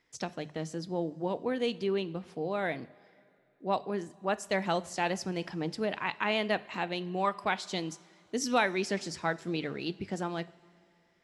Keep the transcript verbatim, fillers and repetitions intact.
stuff like this is, well, what were they doing before? And what was, what's their health status when they come into it? I, I end up having more questions. This is why research is hard for me to read, because I'm like,